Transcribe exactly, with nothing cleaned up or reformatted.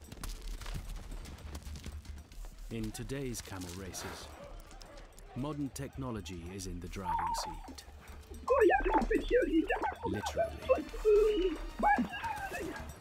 In today's camel races, modern technology is in the driving seat. Literally.